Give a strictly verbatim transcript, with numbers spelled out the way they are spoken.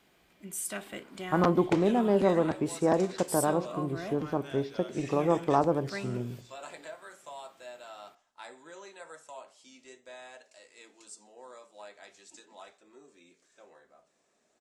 En el document emès al beneficiari acceptarà les condicions del préstec, inclòs el pla de venciment.